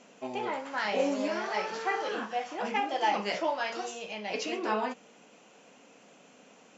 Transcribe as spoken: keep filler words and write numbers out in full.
I think I might eh like try to invest you know try to like throw money and like into